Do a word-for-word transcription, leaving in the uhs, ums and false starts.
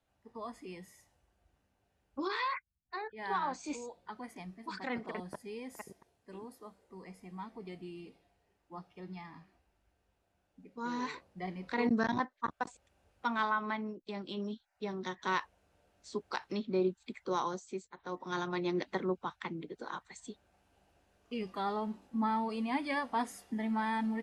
Ketua OSIS. Wah, ah, Ya, ketua aku OSIS. aku S M P Wah, sempat keren ketua keren. OSIS, terus waktu S M A aku jadi wakilnya gitu. Wah, Dan itu keren banget. Apa sih pengalaman yang ini yang kakak suka nih dari jadi ketua OSIS atau pengalaman yang nggak terlupakan gitu tuh apa sih? ih kalau mau ini aja pas penerimaan murid